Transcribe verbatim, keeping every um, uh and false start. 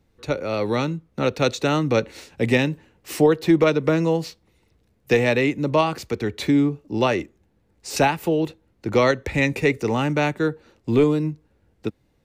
t- uh, run, not a touchdown, but again, four two by the Bengals. They had eight in the box, but they're too light. Saffold, the guard, pancaked the linebacker. Lewin, the